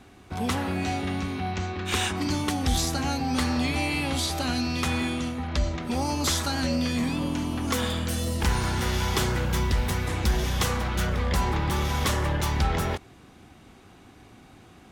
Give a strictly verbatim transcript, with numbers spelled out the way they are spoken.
Ну стань мені останньою, останньою.